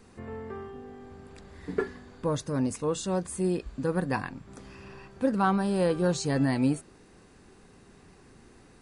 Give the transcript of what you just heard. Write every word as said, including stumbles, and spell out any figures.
Poštovani slušalci, dobar dan. Pred vama je još jedna emisija